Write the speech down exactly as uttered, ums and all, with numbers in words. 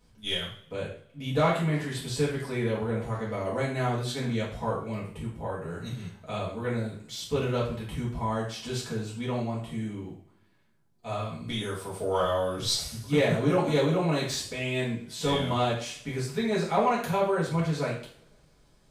Yeah. But the documentary specifically that we're going to talk about right now, this is going to be a part one of two-parter. Mm-hmm. Uh, we're going to split it up into two parts just because we don't want to... Um, be here for four hours. yeah, we don't Yeah, we don't want to expand so yeah. much because the thing is, I want to cover as much as I